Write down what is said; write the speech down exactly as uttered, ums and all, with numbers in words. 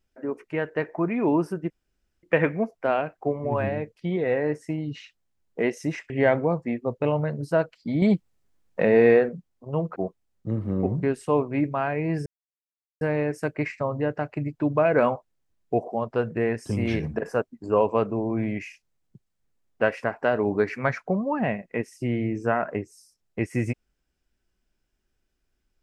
Eu fiquei até curioso de perguntar como é Uhum. que é esses, esses de água-viva. Pelo menos aqui, é, nunca, porque Uhum. eu só vi mais essa questão de ataque de tubarão, por conta desse, Entendi. dessa desova dos, das tartarugas. Mas como é esses, a- esses, esses